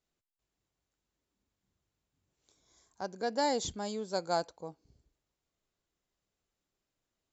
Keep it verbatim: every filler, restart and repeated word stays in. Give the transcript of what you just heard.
отгадаешь мою загадку